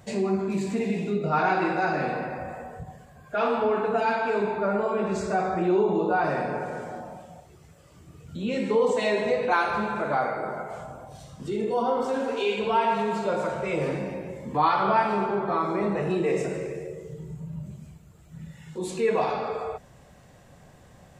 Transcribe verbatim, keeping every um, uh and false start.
Volt की स्थिर विद्युत धारा देता है। कम वोल्टता के उपकरणों में जिसका प्रयोग होता है, ये दो सेल थे प्राथमिक प्रकार के, जिनको हम सिर्फ एक बार यूज कर सकते हैं, बार बार इनको काम में नहीं ले सकते। उसके बाद